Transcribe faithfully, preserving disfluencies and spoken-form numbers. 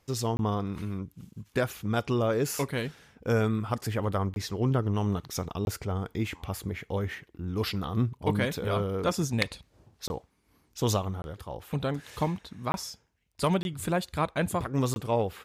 Saison mal ein Death Metaler ist. Okay. Ähm, hat sich aber da ein bisschen runtergenommen und hat gesagt, alles klar, ich passe mich euch Luschen an. Und, okay, ja, äh, das ist nett. So, so Sachen hat er drauf. Und dann kommt was? Sollen wir die vielleicht gerade einfach... Packen wir sie drauf.